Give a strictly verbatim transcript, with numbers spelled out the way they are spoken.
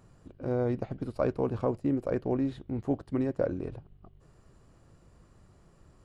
آه اذا حبيتوا تعيطوا لي خاوتي ما تعيطوليش من فوق ثمانية تاع الليل.